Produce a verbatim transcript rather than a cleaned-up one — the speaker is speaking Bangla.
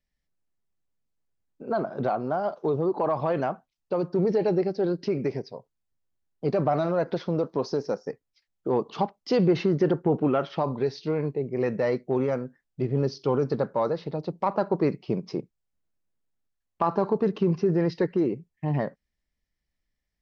না না, রান্না ওইভাবে করা হয় না। তবে তুমি যেটা দেখেছো এটা ঠিক দেখেছো। এটা বানানোর একটা সুন্দর প্রসেস আছে। তো সবচেয়ে বেশি যেটা পপুলার, সব রেস্টুরেন্টে গেলে দেয়, কোরিয়ান বিভিন্ন স্টোরে যেটা পাওয়া যায়, সেটা হচ্ছে পাতাকপির খিমচি। পাতাকপির খিমচি জিনিসটা কি? হ্যাঁ হ্যাঁ,